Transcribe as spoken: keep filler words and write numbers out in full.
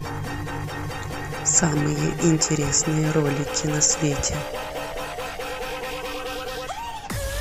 Самые интересные ролики на свете.